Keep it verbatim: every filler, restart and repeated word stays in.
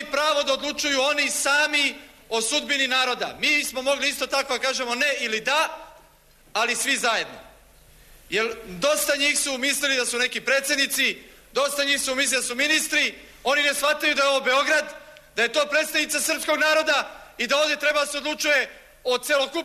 pravo da odlučuju oni sami o sudbini naroda. Mi smo mogli isto tako kažemo ne ili da, ali svi zajedno. Jer dosta njih su mislili da su neki predsjednici, dosta njih su mislili da su ministri, oni ne shvataju da je ovo Beograd, da je to predstavnica srpskog naroda i da ovdje treba se odlučuje o celokupnom